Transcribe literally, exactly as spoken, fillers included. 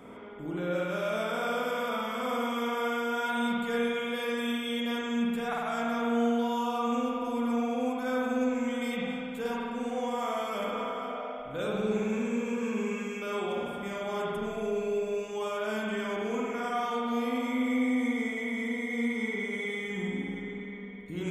أولئك الذين امتحن الله قلوبهم للتقوى لهم مغفرة وأجر عظيم.